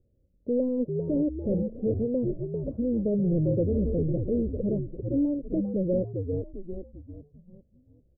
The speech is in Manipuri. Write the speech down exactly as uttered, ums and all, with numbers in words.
ꯀ꯭ꯂꯥꯁꯇ ꯀꯟꯊꯣꯛꯅ ꯈꯪꯕ ꯉꯝꯗꯕ ꯃꯇꯝꯗ ꯑꯩ ꯈꯔ ꯂꯥꯡꯇꯛꯅꯕ